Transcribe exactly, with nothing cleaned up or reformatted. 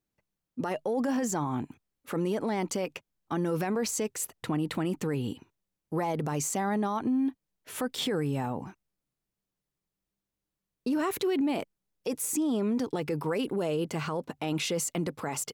by Olga Hazan from The Atlantic on November sixth, twenty twenty-three. Read by Sarah Naughton for Curio. You have to admit, it seemed like a great way to help anxious and depressed